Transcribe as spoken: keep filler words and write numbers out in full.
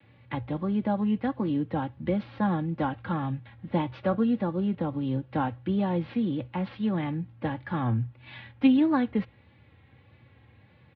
at w w w dot bizsum dot com. That's w w w dot bizsum dot com. Do you like this?